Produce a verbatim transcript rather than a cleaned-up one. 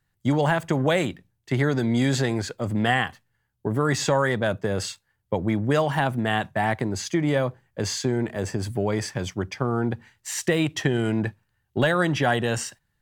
You will have to wait to hear the musings of Matt. We're very sorry about this, but we will have Matt back in the studio as soon as his voice has returned. Stay tuned. Laryngitis